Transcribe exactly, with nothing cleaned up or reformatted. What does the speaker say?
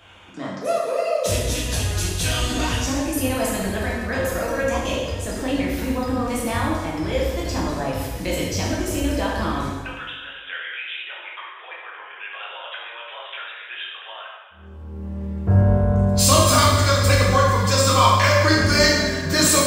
Chumba Casino has been delivering thrills for over a decade. So claim your free welcome bonus now and live the Chumba life. Visit Chumba Casino dot com. No purchase necessary. V G W. Group. Void where prohibited by law. twenty-one plus. Terms and conditions apply. Sometimes we gotta take a break from just about everything. This